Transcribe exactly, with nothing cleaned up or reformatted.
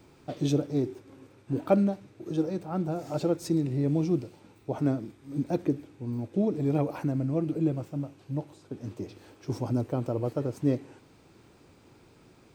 إجراءات مقننة وإجراءات عندها عشرات السنين اللي هي موجودة، وإحنا نأكد ونقول اللي راهو إحنا ما نوردوا إلا ما ثم نقص في الإنتاج. شوفوا إحنا الكام تاع البطاطا سنة